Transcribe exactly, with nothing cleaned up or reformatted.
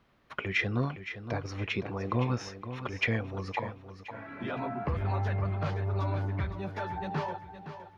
Включено. Так звучит мой голос. Включаю музыку. Я могу просто молчать, просто так, это новости, как мне скажут, нет дров.